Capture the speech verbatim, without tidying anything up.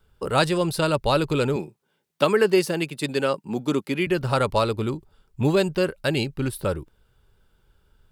రాజవంశాల పాలకులను తమిళ దేశానికి చెందిన ముగ్గురు కిరీటధార పాలకులు, మూవెంతర్ అని పిలుస్తారు.